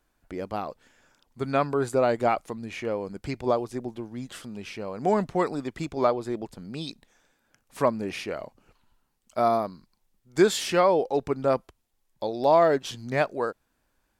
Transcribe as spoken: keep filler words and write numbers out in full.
be about the numbers that I got from the show and the people I was able to reach from the show, and more importantly, the people I was able to meet from this show. Um, this show opened up a large network